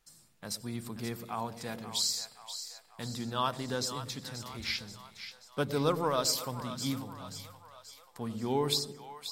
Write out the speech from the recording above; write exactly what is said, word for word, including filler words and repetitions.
as we forgive our debtors. And do not lead us into temptation, but deliver us from the evil one. For yours